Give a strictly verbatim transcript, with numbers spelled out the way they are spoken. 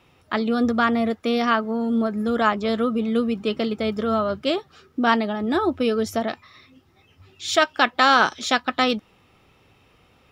ಅಲ್ಲಿ ಒಂದು ಬಾಣ ಇರುತ್ತೆ. ಹಾಗೂ ಮೊದಲು ರಾಜರು ಬಿಲ್ಲು ವಿದ್ಯೆ ಕಲಿತಾ ಇದ್ರು, ಅವಾಗೆ ಬಾಣಗಳನ್ನು ಉಪಯೋಗಿಸ್ತಾರೆ. ಶಕಟ ಶಕಟ ಇದು